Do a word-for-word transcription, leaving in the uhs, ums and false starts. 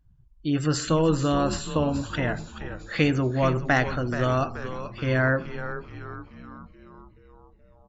If so, the sum here. His was back the here.